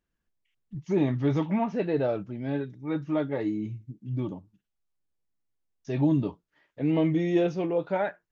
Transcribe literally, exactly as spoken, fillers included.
Sí, empezó como acelerado, el primer red flag ahí duro. Segundo, el man vivía solo acá